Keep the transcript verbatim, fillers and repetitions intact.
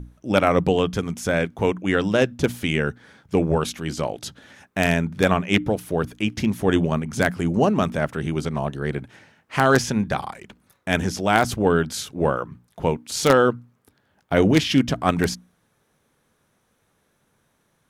let out a bulletin that said, quote, "We are led to fear the worst result." And then on April fourth, eighteen forty-one, exactly one month after he was inaugurated, Harrison died. And his last words were, quote, "Sir, I wish you to understand